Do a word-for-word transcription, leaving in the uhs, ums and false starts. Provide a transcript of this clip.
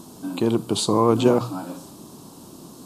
Get it, Bissaja.